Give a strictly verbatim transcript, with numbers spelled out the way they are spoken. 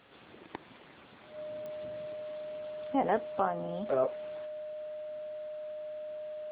Hello, Bunny. Hello.